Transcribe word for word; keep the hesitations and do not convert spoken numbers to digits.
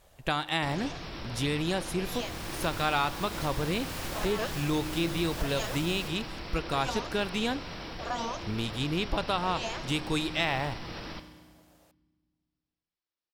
तां हैन जेह्ड़ियां सिर्फ सकारात्मक खबरें ते लोकें दी उपलब्धियें गी प्रकाशत करदियां न। मिगी नेईं पता हा जे कोई है।